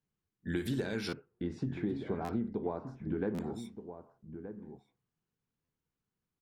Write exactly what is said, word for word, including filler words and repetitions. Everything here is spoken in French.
Le village est situé sur la rive droite de l'Adour.